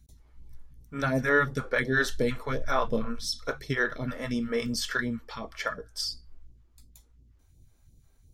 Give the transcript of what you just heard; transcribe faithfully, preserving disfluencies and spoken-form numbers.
Neither of the Beggars Banquet albums appeared on any mainstream pop charts.